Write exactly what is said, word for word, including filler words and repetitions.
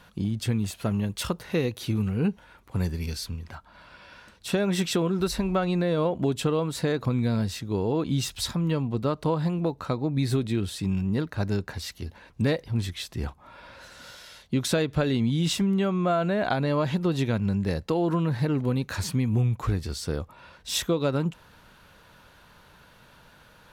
이천이십삼 년 첫 해의 기운을 보내드리겠습니다. 최영식 씨 오늘도 생방이네요. 모처럼 새해 건강하시고 이십삼 년보다 더 행복하고 미소 지을 수 있는 일 가득하시길. 네, 형식 씨도요. 육사이팔 님 이십 년 만에 아내와 해돋이 갔는데 떠오르는 해를 보니 가슴이 뭉클해졌어요. 식어가던